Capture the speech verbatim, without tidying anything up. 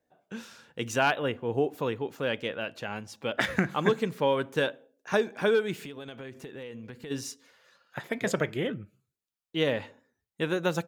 Exactly. Well, hopefully, hopefully I get that chance. But I'm looking forward to it. How how are we feeling about it then? Because I think it's a big game. Yeah, yeah. There's a